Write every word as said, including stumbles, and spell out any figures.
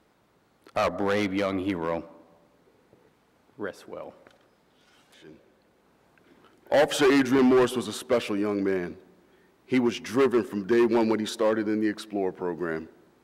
Our brave young hero. Rest well. Officer Adrian Morris was a special young man. He was driven from day one when he started in the Explorer program.